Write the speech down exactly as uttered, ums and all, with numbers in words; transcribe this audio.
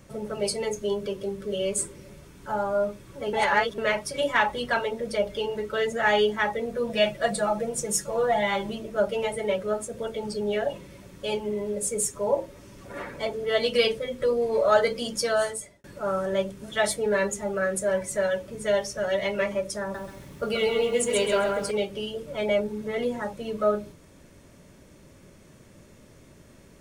information is being taken place. Uh, like I, I'm actually happy coming to Jetking because I happen to get a job in Cisco where I'll be working as a network support engineer in Cisco. I'm really grateful to all the teachers uh, like Rashmi ma'am, Salman sir, sir, Kizar sir and my H R for giving me this great opportunity, and I'm really happy about